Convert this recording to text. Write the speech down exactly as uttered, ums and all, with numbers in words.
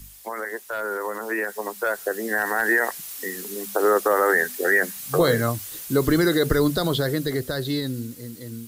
Hola, ¿qué tal? Buenos días, ¿cómo estás, Karina, Mario? Y un saludo a toda la audiencia. Bien. Bueno, lo primero que preguntamos a la gente que está allí en, en, en